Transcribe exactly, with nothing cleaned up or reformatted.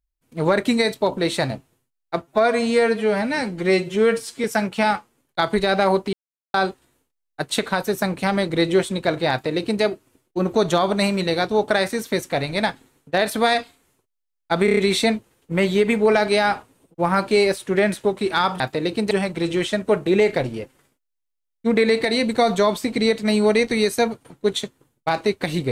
Working as population है। अब per year जो है ना ग्रेजुएट्स की संख्या काफ़ी ज़्यादा होती है, अच्छे खासे संख्या में ग्रेजुएट्स निकल के आते हैं, लेकिन जब उनको जॉब नहीं मिलेगा तो वो क्राइसिस फेस करेंगे ना। दैट्स वाई अभी रिसेंट में ये भी बोला गया वहाँ के स्टूडेंट्स को कि आप जाते हैं लेकिन जो है ग्रेजुएशन को डिले करिए। क्यों डिले करिए? बिकॉज जॉब सी क्रिएट नहीं हो रही, तो ये सब कुछ बातें कही गई।